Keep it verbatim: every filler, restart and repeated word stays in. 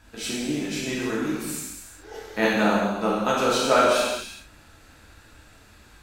that she needed. She needed relief. And uh, the unjust judge